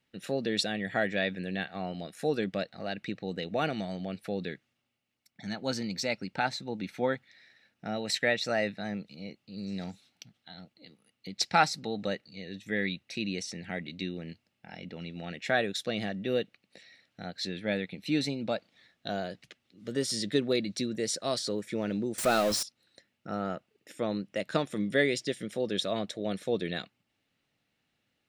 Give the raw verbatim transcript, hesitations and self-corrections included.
folders on your hard drive, and they're not all in one folder, but a lot of people, they want them all in one folder, and that wasn't exactly possible before. Uh, with Scratch Live, um, it, you know, uh, it, it's possible, but it was very tedious and hard to do, and I don't even want to try to explain how to do it, because uh, it was rather confusing, but uh, but this is a good way to do this also if you want to move files uh, from that come from various different folders all into one folder now.